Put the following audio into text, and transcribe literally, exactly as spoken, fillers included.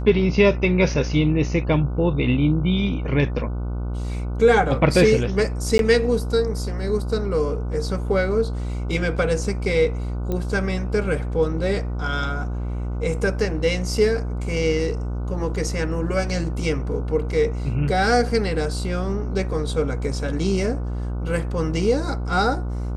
experiencia tengas así en ese campo del indie retro. Claro, aparte sí, de me, sí me gustan, sí me gustan lo, esos juegos, y me parece que justamente responde a esta tendencia que como que se anuló en el tiempo, porque uh-huh. cada generación de consola que salía respondía a